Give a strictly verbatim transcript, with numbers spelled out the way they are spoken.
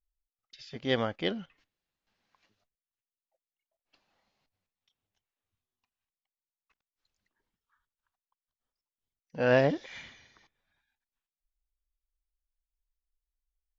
C'est ce qui est marqué là. Ouais.